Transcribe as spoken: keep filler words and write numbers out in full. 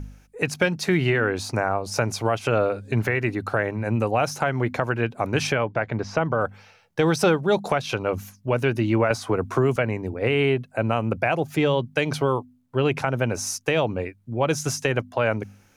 It's been two years now since Russia invaded Ukraine, and the last time we covered it on this show back in December, there was a real question of whether the U S would approve any new aid, and on the battlefield, things were really kind of in a stalemate. What is the state of play on the